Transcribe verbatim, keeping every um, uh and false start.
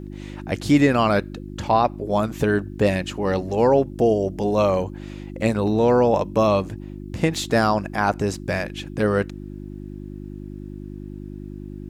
I keyed in on a top one-third bench where a laurel bowl below and a laurel above pinched down at this bench. There were